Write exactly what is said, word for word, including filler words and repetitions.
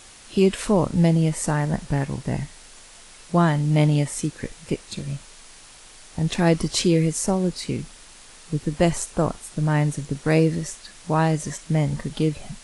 He had fought many a silent battle there, won many a secret victory, and tried to cheer his solitude with the best thoughts the minds of the bravest, wisest men could give him.